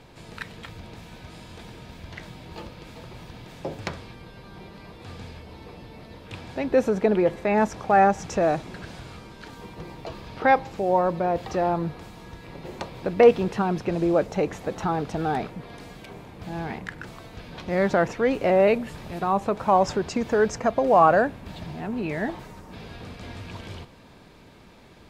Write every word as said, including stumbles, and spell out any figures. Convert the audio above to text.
I think this is going to be a fast class to prep for, but um, the baking time is going to be what takes the time tonight. All right, there's our three eggs. It also calls for two-thirds cup of water, which I have here.